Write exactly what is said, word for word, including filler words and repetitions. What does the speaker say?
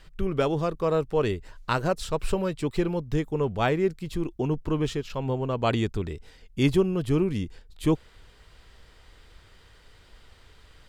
টুল ব্যবহার করার পরে, আঘাত সবসময় চোখের মধ্যে কোনও বাইরের কিছুর অনুপ্রবেশের সম্ভাবনা বাড়িয়ে তোলে। এ জন্য জরুরি চোখ